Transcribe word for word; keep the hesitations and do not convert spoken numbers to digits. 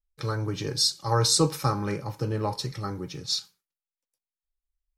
languages are a subfamily of the Nilotic languages.